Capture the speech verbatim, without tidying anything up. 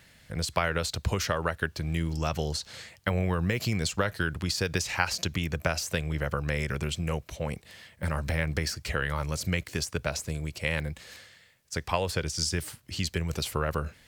and inspired us to push our record to new levels. And when we were making this record, we said this has to be the best thing we've ever made, or there's no point in our band basically carrying on. Let's make this the best thing we can. And it's like Paulo said, it's as if he's been with us forever.